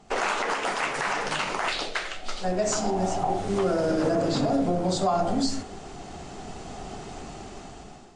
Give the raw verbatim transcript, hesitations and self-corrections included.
Merci, merci beaucoup euh, Natacha. Bon, bonsoir à tous.